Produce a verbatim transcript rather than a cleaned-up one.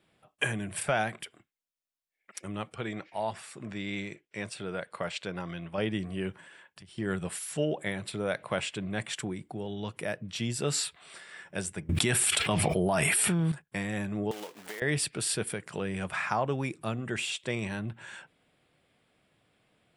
And in fact, I'm not putting off the answer to that question. I'm inviting you to hear the full answer to that question next week. We'll look at Jesus as the gift of life. Mm. And we'll look very specifically of how do we understand